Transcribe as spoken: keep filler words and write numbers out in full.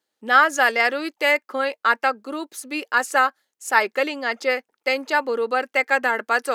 ना जाल्यारूय ते खंय आतां ग्रुप्स बी आसा सायकलिंगाचे तेंच्या बरोबर तेका धाडपाचो.